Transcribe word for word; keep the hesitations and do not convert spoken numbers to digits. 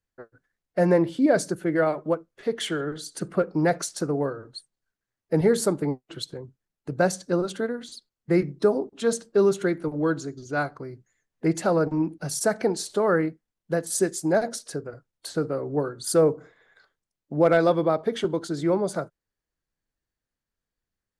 And then he has to figure out what pictures to put next to the words. And here's something interesting. The best illustrators, they don't just illustrate the words exactly. They tell a, a second story that sits next to the, to the words. So what I love about picture books is you almost have